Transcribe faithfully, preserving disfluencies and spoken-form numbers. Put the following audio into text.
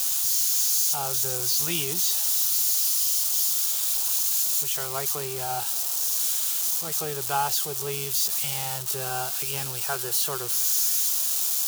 of those leaves, which are likely uh, likely the basswood leaves. And uh, again, we have this sort of